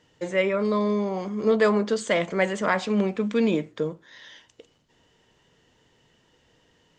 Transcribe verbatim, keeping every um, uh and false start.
Mas aí eu não, não deu muito certo, mas esse eu acho muito bonito.